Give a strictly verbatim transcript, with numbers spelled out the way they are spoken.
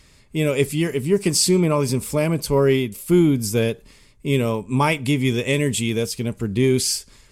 you know, if you're if you're consuming all these inflammatory foods that, you know, might give you the energy that's going to produce